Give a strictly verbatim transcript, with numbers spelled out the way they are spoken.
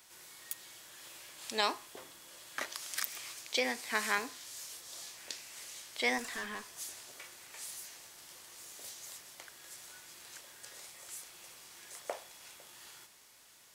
No? Jalen, haha. Jalen, haha.